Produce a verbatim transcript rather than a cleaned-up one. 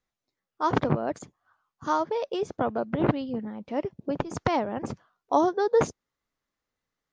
Afterwards, Harvey is probably reunited with his parents, although the